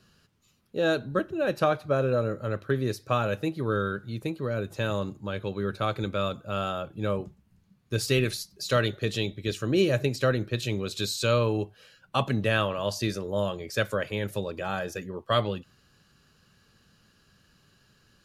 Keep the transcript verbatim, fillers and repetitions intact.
Yeah, Britton and I talked about it on a on a previous pod. I think you were you think you were out of town, Michael. We were talking about uh, you know, the state of starting pitching, because for me, I think starting pitching was just so up and down all season long, except for a handful of guys that you were probably